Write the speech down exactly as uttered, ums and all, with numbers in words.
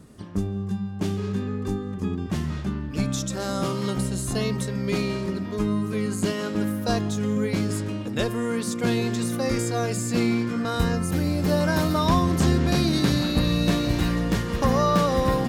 Each town looks the same to me, the movies and the factories, and every stranger's face I see reminds me that I long to be home.